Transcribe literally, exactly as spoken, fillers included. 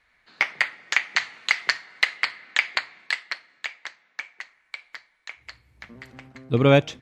Dobro večer.